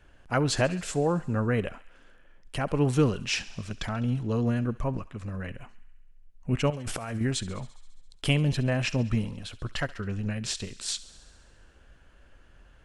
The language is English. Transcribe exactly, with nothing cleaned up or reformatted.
I was headed for Nareda, capital village of the tiny lowland republic of Nareda, which only five years ago came into national being as a protectorate of the United States.